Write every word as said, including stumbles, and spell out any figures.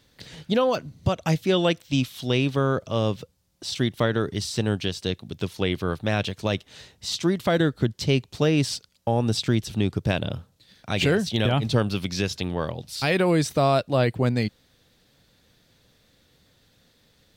You know what? But I feel like the flavor of Street Fighter is synergistic with the flavor of Magic. Like, Street Fighter could take place on the streets of New Capenna, I sure, guess, you know, yeah. in terms of existing worlds. I had always thought, like, when they